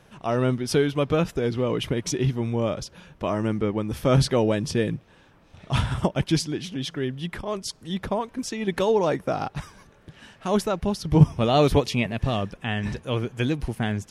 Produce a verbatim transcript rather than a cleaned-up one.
I remember, so it was my birthday as well, which makes it even worse. But I remember when the first goal went in, I just literally screamed, "You can't, you can't concede a goal like that! How is that possible?" Well, I was watching it in a pub, and oh, the Liverpool fans